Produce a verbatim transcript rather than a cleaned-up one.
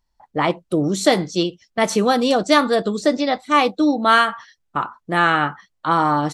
来读圣经。那请问你有这样子的读圣经的态度吗？好，那啊、呃，